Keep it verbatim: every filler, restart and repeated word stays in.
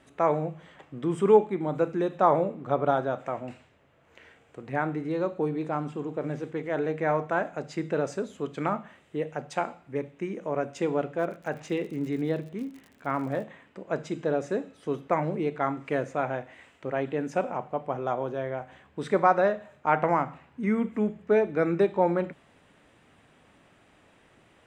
हूँ, दूसरों की मदद लेता हूँ, घबरा जाता हूँ। तो ध्यान दीजिएगा, कोई भी काम शुरू करने से पहले क्या होता है, अच्छी तरह से सोचना। ये अच्छा व्यक्ति और अच्छे वर्कर, अच्छे इंजीनियर की काम है, तो अच्छी तरह से सोचता हूँ ये काम कैसा है। तो राइट आंसर आपका पहला हो जाएगा। उसके बाद है आठवां, यूट्यूब पे गंदे कमेंट